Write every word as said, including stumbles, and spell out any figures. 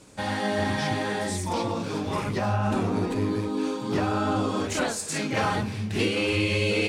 As for the one Yahweh, Yahweh, trust in God.